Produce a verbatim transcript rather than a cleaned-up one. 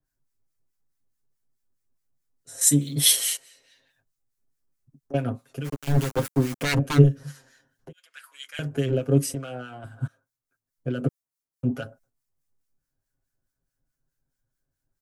Sí, bueno, creo que tengo que perjudicarte, tengo que perjudicarte en la próxima, en la pregunta.